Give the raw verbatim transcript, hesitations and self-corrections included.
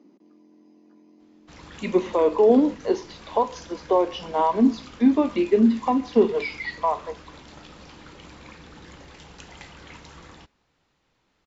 Die Bevölkerung ist trotz des deutschen Namens überwiegend französischsprachig.